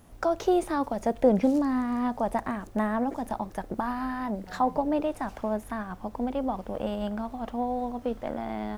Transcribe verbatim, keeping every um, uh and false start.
ก็ขี้เศร้ากว่าจะตื่นขึ้นมากว่าจะอาบน้ำแล้วกว่าจะออกจากบ้านเขาก็ไม่ได้จับโทรศัพท์เขาก็ไม่ได้บอกตัวเองเขาขอโทษเขาผิดไปแล้ว